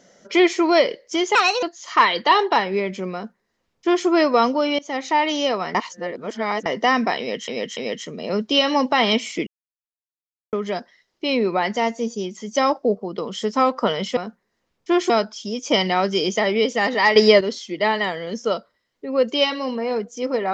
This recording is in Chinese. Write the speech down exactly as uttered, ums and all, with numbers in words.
这是为接下来这个彩蛋版月之门，这是为玩过月下沙利叶玩家的人是彩蛋版月之月之月之门，由 D M 扮演许修正，并与玩家进行一次交互互动。实操可能需要，这是要提前了解一下月下沙利叶的许亮亮人设。如果 D M 没有机会了